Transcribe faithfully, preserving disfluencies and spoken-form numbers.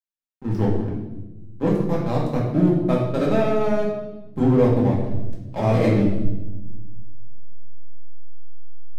o joc. Vreau să fac asta cu ta-ta-da-da, turul automat. Ok.